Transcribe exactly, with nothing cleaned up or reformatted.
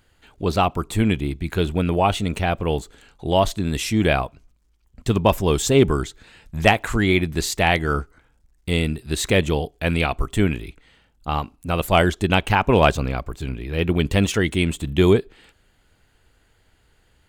was opportunity, because when the Washington Capitals lost in the shootout to the Buffalo Sabres, that created the stagger in the schedule and the opportunity. Um, now, the Flyers did not capitalize on the opportunity. They had to win ten straight games to do it.